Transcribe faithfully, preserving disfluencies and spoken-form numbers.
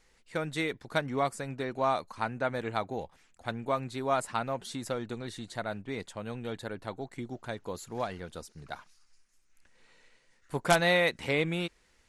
현지 북한 유학생들과 간담회를 하고 관광지와 산업시설 등을 시찰한 뒤 전용 열차를 타고 귀국할 것으로 알려졌습니다. 북한의 대미